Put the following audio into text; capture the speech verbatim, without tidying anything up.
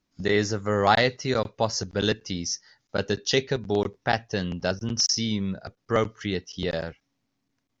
There is a variety of possibilities, but the checkerboard pattern doesn't seem appropriate here.